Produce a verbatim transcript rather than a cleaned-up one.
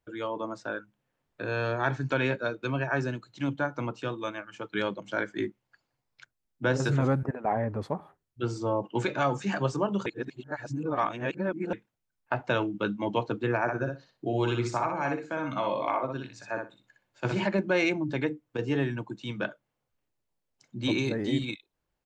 رياضه مثلا. آه عارف انت ليه- دماغي عايزه نيكوتين وبتاع، طب ما يلا نعمل شويه رياضه مش عارف ايه. بس لازم ف ابدل العادة، صح؟ بالظبط. وفي اه وفي بس برضه حاسس ان كده يعني كده بيغلب. حتى لو بد- موضوع تبديل العاده ده، واللي بيصعب عليك فعلا أو اعراض الانسحاب دي. ففي حاجات بقى ايه، منتجات بديله للنيكوتين بقى. دي طب زي ايه ايه؟ دي؟